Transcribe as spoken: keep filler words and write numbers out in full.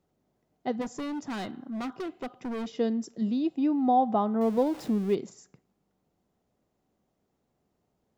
At the same time, market fluctuations leave you more vulnerable to risk.